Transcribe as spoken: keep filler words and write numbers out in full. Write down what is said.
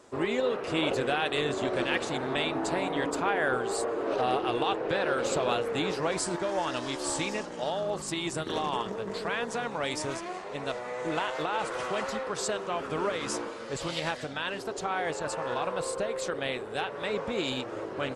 Real key to that is you can actually maintain your tires uh, a lot better. So as these races go on, and we've seen it all season long, the Trans Am races in the last twenty percent of the race is when you have to manage the tires. That's when a lot of mistakes are made. That may be when